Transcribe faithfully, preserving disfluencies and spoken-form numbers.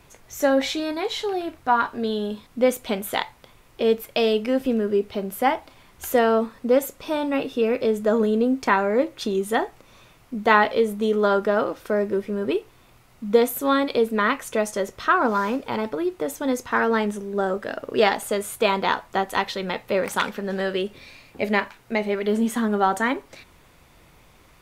So she initially bought me this pin set. It's a Goofy movie pin set. So this pin right here is the Leaning Tower of Pisa. That is the logo for a Goofy movie. This one is Max dressed as Powerline, and I believe this one is Powerline's logo. Yeah, it says Stand Out. That's actually my favorite song from the movie, if not my favorite Disney song of all time.